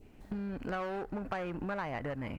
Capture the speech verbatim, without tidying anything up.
อืมแล้วมึงไปเมื่อไหร่อ่ะเดือนไหน